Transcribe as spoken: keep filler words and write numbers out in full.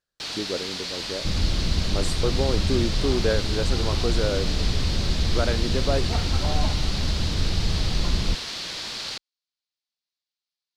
aqui, Guarani de Bagé. Mas foi bom, e tu, e tu deve, fizesse alguma coisa Guarani de Bagé.